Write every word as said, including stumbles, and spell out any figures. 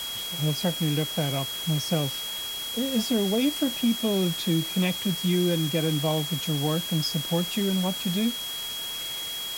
I'll certainly look that up myself. Is there a way for people to connect with you and get involved with your work and support you in what you do?